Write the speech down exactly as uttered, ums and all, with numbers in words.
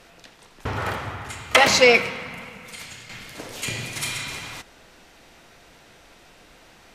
Tessék!